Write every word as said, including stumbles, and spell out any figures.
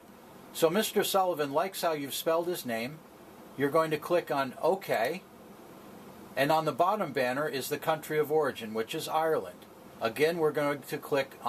So Mister Sullivan likes how you've spelled his name. You're going to click on OK. And on the bottom banner is the country of origin, which is Ireland. Again, we're going to click